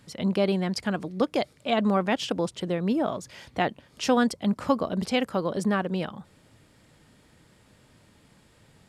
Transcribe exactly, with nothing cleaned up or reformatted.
and getting them to kind of look at, add more vegetables to their meals, that cholent and kugel, and potato kugel is not a meal.